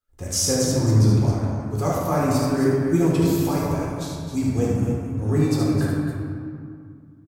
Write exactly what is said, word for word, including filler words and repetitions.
That sets Marines apart. With our fighting spirit, we don't just fight battles, we win them. Marines are the